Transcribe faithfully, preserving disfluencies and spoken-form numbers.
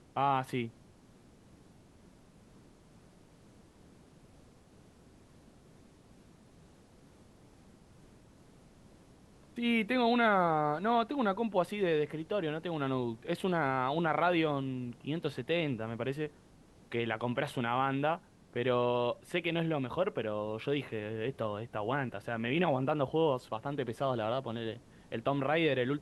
Ah, sí. Sí, tengo una... No, tengo una compu así de, de escritorio, no tengo una notebook. Es una, una Radeon quinientos setenta, me parece, que la compras una banda, pero sé que no es lo mejor, pero yo dije, esto, esto aguanta. O sea, me vino aguantando juegos bastante pesados, la verdad, poner el Tomb Raider, el